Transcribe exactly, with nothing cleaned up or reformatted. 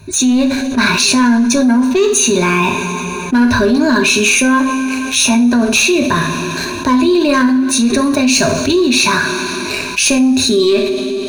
自己马上就能飞起来。猫头鹰老师说，扇动翅膀，把力量集中在手臂上，身体